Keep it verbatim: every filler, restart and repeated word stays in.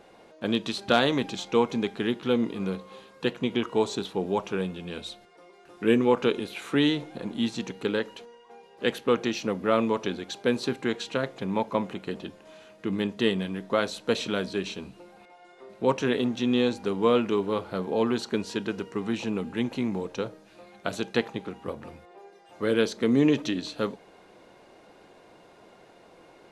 And it is time it is taught in the curriculum in the technical courses for water engineers. Rainwater is free and easy to collect. Exploitation of groundwater is expensive to extract and more complicated to maintain and requires specialization. Water engineers the world over have always considered the provision of drinking water as a technical problem, whereas communities have